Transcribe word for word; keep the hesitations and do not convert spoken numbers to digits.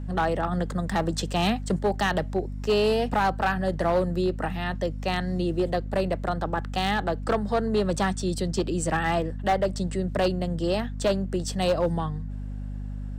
đòi rong được nông khai vị trí cá chấm po cá để phụ kê prao prao nơi drone vi praha từ can ni việt đặc prey để pron tập bát cá đòi krom hôn miền mà cha chi chôn chít Israel đã được chinh chun prey nâng ghé tranh bị này ô mong